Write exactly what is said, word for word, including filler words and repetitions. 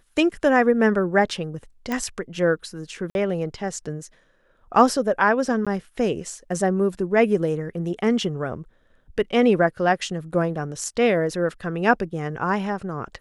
Think that I remember retching with desperate jerks of the travailing intestines, also that I was on my face as I moved the regulator in the engine room, but any recollection of going down the stairs or of coming up again I have not.